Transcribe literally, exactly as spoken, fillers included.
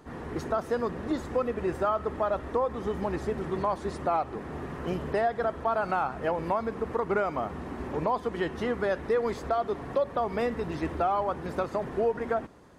está sendo disponibilizado para todos os municípios do nosso estado. Integra Paraná é o nome do programa. O nosso objetivo é ter um estado totalmente digital, administração pública.